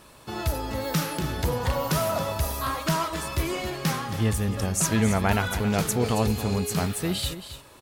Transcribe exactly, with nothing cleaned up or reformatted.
Wir sind das Wildunger Weihnachtswunder zwanzig fünfundzwanzig